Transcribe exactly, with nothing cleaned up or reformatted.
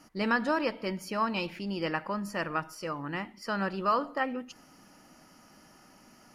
Le maggiori attenzioni ai fini della conservazione sono rivolte agli uccelli.